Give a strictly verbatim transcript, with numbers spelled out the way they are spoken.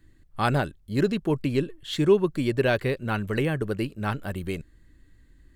ஆனால் இறுதிப் போட்டியில் ஷிரோவுக்கு எதிராக நான் விளையாடுவதை நான் அறிவேன்.